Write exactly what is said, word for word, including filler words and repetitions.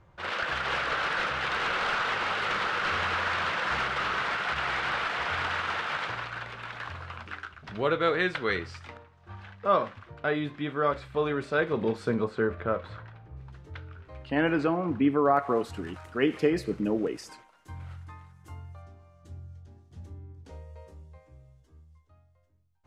What about his waste? Oh, I use Beaver Rock's fully recyclable single-serve cups. Canada's own Beaver Rock Roastery. Great taste with no waste.